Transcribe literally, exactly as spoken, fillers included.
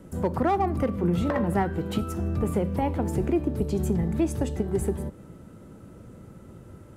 Pokrovom ter položila nazaj v pečico, da se je pekla v segreti pečici na dvesto štirideset